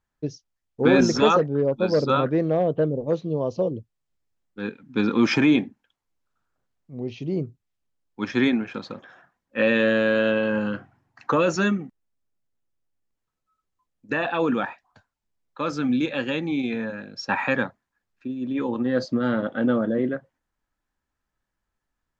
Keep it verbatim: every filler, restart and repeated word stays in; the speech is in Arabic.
بس هو اللي بالظبط، كسب يعتبر ما بالظبط. بين اه تامر حسني واصاله. ب- ب- وشيرين. وشيرين. وشيرين مش أصلا. آه... كاظم ده أول واحد. كاظم ليه أغاني آه، ساحرة. في ليه أغنية اسمها أنا وليلى.